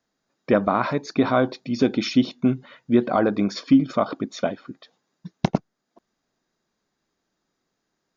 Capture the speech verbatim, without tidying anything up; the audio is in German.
Der Wahrheitsgehalt dieser Geschichten wird allerdings vielfach bezweifelt.